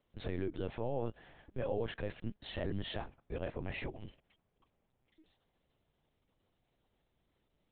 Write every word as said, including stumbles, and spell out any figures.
altså i løbet af foråret, med overskriften Salmesang ved reformationen.